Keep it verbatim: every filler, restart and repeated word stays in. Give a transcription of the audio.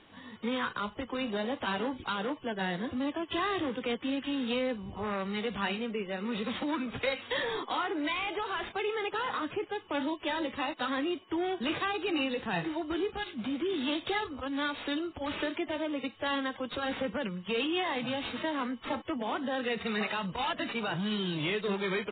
नहीं, आप पे कोई गलत आरोप आरोप लगाया ना? तो मैंने कहा क्या आरोप? तो कहती है कि ये आ, मेरे भाई ने भेजा है मुझे फोन पे। और मैं जो हंस पड़ी, मैंने कहा आखिर तक पढ़ो क्या लिखा है, कहानी टू लिखा है कि नहीं लिखा है। वो बोली पर दीदी ये क्या ना फिल्म पोस्टर की तरह लिखता है ना कुछ ऐसे, पर यही है आइडिया। हम सब तो बहुत डर गए थे। मैंने कहा बहुत अच्छी बात। ये तो हो गई भाई